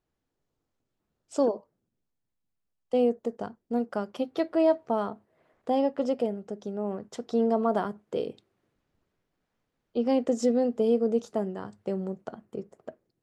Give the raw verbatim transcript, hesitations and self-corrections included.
そうって言ってた。なんか結局やっぱ大学受験の時の貯金がまだあって、意外と自分って英語できたんだって思ったって言ってた。